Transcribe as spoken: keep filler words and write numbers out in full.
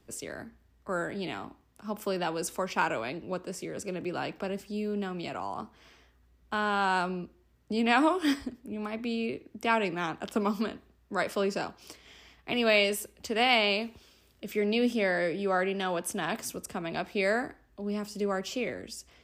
this year, or, you know, hopefully that was foreshadowing what this year is going to be like. But if you know me at all, um, you know, you might be doubting that at the moment, rightfully so. Anyways, today, if you're new here, you already know what's next, what's coming up here. We have to do our cheers.